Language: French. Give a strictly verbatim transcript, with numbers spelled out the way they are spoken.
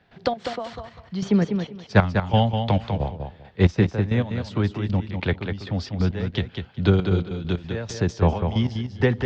temps fort du Simodec. C'est un grand temps fort. Et cette année, on a souhaité, donc, avec la collection Simodec, de, de, de, de faire cette remise dès le